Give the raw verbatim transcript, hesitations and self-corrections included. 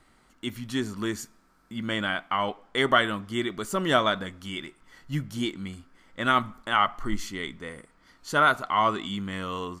if you just listen, you may not out. Everybody don't get it, but some of y'all out there get it. You get me, and I'm I appreciate that. Shout out to all the emails,